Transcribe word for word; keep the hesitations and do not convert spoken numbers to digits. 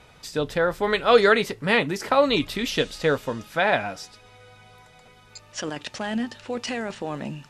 Still terraforming? Oh, you already... T Man, these Colony two ships terraform fast. Select planet for terraforming.